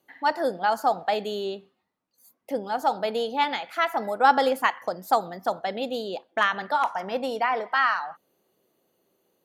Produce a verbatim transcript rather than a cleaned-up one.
ว่าถึงเราส่งไปดีถึงเราส่งไปดีแค่ไหนถ้าสมมุติว่าบริษัทขนส่งมันส่งไปไม่ดีปลามันก็ออกไปไม่ดีได้หรือเปล่า